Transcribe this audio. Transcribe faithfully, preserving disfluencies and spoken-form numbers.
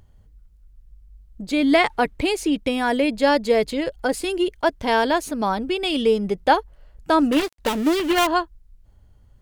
जेल्लै अट्ठें सीटें आह्‌ले ज्हाजै च असें गी हत्थै आह्‌ला समान बी नेईं लेन दित्ता तां में सटन्न होई गेआ हा।